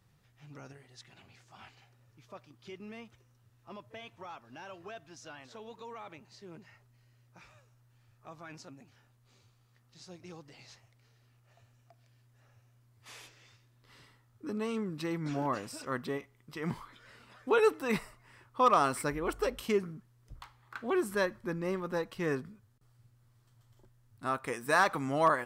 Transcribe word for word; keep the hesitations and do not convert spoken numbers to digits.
And brother, it is gonna be fun. You fucking kidding me? I'm a bank robber, not a web designer. So we'll go robbing soon. I'll find something. Just like the old days. The name Jay Morris, or Jay, Jay Morris. What is the... Hold on a second. What's that kid... What is that, the name of that kid? Okay, Zach Morris.